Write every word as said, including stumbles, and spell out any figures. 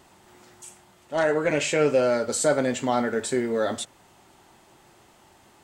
Alright, we're going to show the, the seven inch monitor too, or I'm